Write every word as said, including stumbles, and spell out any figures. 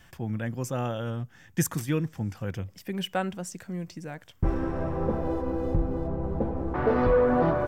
Punkt, ein großer äh, Diskussionspunkt heute. Ich bin gespannt, was die Community sagt.